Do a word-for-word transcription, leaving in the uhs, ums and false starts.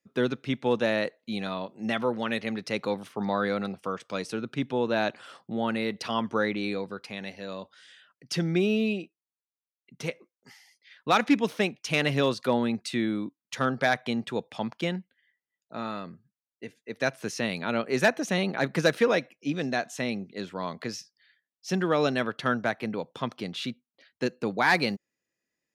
They're the people that, you know, never wanted him to take over for Mariota in the first place. They're the people that wanted Tom Brady over Tannehill. To me, ta- a lot of people think Tannehill is going to turn back into a pumpkin. Um, if if that's the saying, I don't. Is that the saying? Because I, I feel like even that saying is wrong. Because Cinderella never turned back into a pumpkin. She the the wagon.